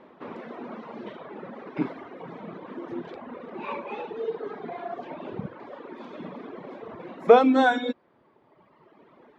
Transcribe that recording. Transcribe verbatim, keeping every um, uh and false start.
فمن